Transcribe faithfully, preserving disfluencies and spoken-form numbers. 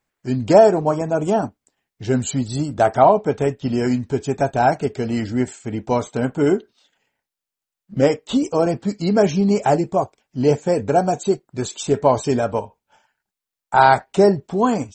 Une guerre au Moyen-Orient. Je me suis dit, d'accord, peut-être qu'il y a eu une petite attaque et que les Juifs ripostent un peu. Mais qui aurait pu imaginer à l'époque l'effet dramatique de ce qui s'est passé là-bas? À quel point